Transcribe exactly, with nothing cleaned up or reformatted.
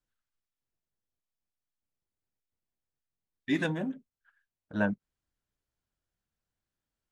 ¿Sí también? La,